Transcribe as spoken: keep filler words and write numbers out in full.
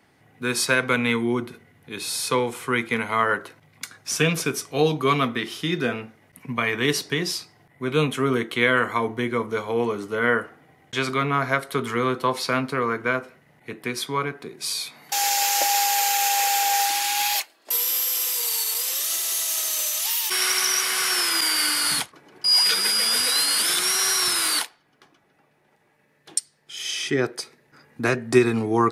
This ebony wood is so freaking hard. Since it's all gonna be hidden by this piece, we don't really care how big of the hole is there. Just gonna have to drill it off center like that. It is what it is. Shit, that didn't work